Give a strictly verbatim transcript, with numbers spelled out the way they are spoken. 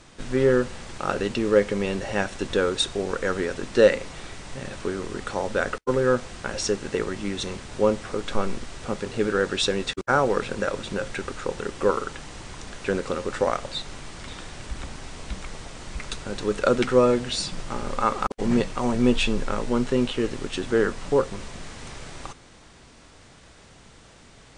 severe, uh, they do recommend half the dose or every other day. And if we recall back earlier, I said that they were using one proton pump inhibitor every seventy-two hours, and that was enough to control their GERD during the clinical trials. Uh, with other drugs, uh, I, I will only mention uh, one thing here, that, which is very important.